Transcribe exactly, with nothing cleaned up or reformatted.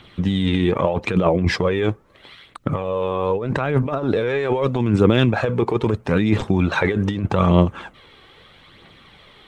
دي اقعد كده اعوم شويه. آه وانت عارف بقى القرايه برضه من زمان بحب كتب التاريخ والحاجات دي. انت